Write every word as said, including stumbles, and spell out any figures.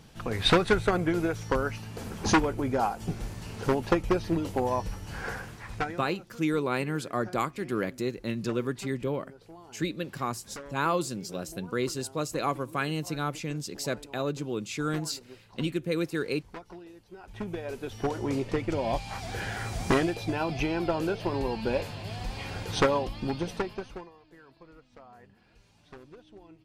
Okay, so let's just undo this first, see what we got. So we'll take this loop off. Bite Clear liners are doctor-directed and delivered to your door. Treatment costs thousands less than braces, plus they offer financing options, accept eligible insurance, and you could pay with your H. Luckily, it's not too bad at this point. We can take it off. And it's now jammed on this one a little bit. So we'll just take this one off here and put it aside. So this one...